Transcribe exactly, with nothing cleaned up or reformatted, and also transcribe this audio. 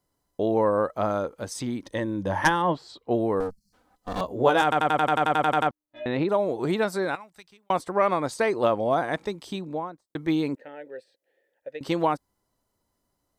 or uh, a seat in the House or uh, whatever. And he don't. He doesn't. I don't think he wants to run on a state level. I, I think he wants to be in Congress. I think he wants